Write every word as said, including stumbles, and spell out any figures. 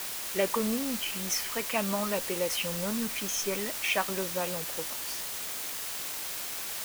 La commune utilise fréquemment l'appellation non officielle Charleval-en-Provence.